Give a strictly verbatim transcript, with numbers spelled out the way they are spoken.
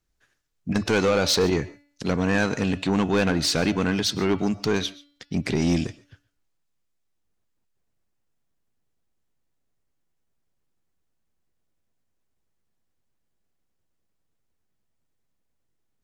dentro de toda la serie. La manera en la que uno puede analizar y ponerle su propio punto es increíble.